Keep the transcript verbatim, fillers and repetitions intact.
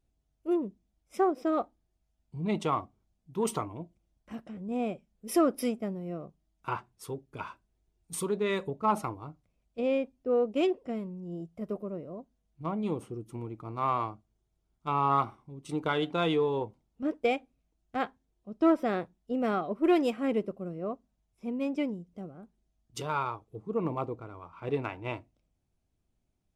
うん、そうそう。お姉ちゃん、どうしたの？パパね、嘘をついたのよ。あ、そっか。それでお母さんは？えーっと、玄関に行ったところよ。何をするつもりかな？ああ、お家に帰りたいよ。待って。あ、お父さん、今お風呂に入るところよ。洗面所に行ったわ。じゃあ、お風呂の窓からは入れないね。